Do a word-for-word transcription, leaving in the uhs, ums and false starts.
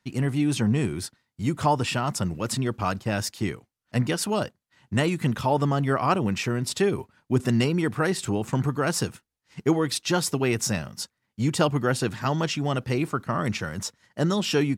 interviews, or news, you call the shots on what's in your podcast queue. And guess what? Now you can call them on your auto insurance too, with the Name Your Price tool from Progressive. It works just the way it sounds. You tell Progressive how much you want to pay for car insurance, and they'll show you